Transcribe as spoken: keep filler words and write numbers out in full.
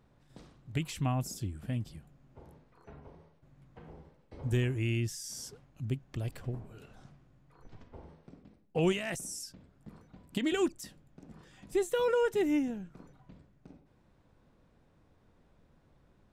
Big smiles to you. Thank you. There is a big black hole. Oh yes! Give me loot! There's no loot in here!